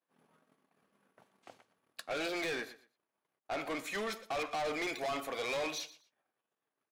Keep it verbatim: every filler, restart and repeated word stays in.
I doesn't get it. I'm confused. I'll, I'll mint one for the lols.